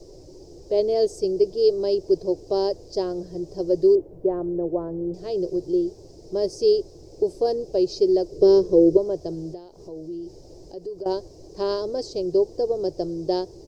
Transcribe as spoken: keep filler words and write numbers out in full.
ꯄꯦꯅꯦꯜꯁꯤꯡꯗꯒꯤ ꯃꯩ ꯄꯨꯊꯣꯛꯄ ꯆꯥꯡ ꯍꯟꯊꯕꯗꯨ ꯌꯥꯝꯅ ꯋꯥꯡꯏ ꯍꯥꯏꯅ ꯎꯠꯂꯤ꯫ ꯃꯁꯤ ꯎꯐꯟ ꯄꯩꯁꯤꯜꯂꯛꯄ ꯍꯧꯕ ꯃꯇꯝꯗ ꯍꯧꯏ, ꯑꯗꯨꯒ ꯊꯥ ꯑꯃ ꯁꯦꯡꯗꯣꯛꯇꯕ ꯃꯇꯝꯗ